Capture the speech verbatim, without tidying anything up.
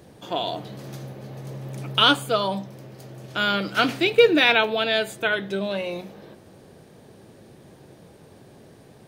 haul. Also, um, I'm thinking that I want to start doing